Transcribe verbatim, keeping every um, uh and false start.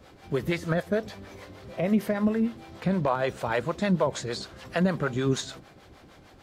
With this method, any family can buy five or ten boxes and then produce